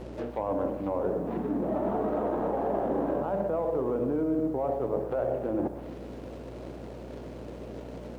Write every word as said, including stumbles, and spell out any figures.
Fireman's noise. I felt a renewed flush of affection